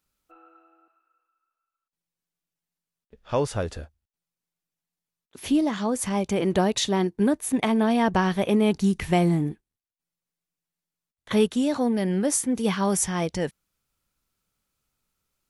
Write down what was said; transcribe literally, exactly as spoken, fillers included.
Haushalte. Viele Haushalte in Deutschland nutzen erneuerbare Energiequellen. Regierungen müssen die Haushalte